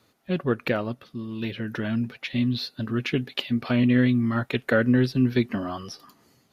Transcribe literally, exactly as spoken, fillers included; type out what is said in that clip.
Edward Gallop later drowned, but James and Richard became pioneering market gardeners and vignerons.